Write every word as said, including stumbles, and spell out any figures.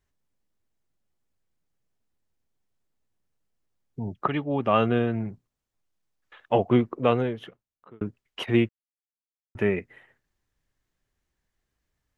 음, 그리고 나는, 어, 그, 나는 그, 되게,